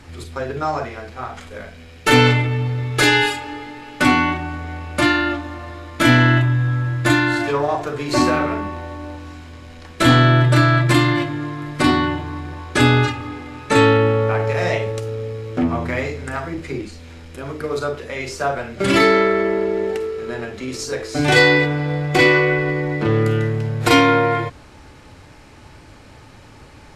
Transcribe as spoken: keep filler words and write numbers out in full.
Just play the melody on top there. Still off the B seven. Back to A. Okay, and that repeats. Then it goes up to A seven, and then a D six.